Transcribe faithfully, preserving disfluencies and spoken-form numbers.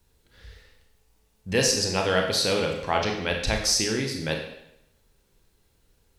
This is another episode of Project MedTech series Med